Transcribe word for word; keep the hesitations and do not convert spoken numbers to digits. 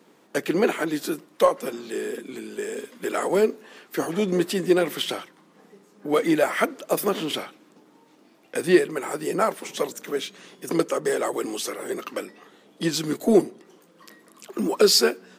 لكن المنحة اللي تعطى للأعوان في حدود مئتين دينار في الشهر وإلى حد اثناش شهر. هذه المنحة هذه نعرفوا الشرط كيفاش يتمتع بها الأعوان المسترعين قبل. يلزم يكون المؤسسة